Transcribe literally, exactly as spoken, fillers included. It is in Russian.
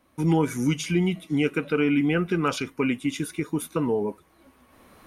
вновь вычленить некоторые элементы наших политических установок.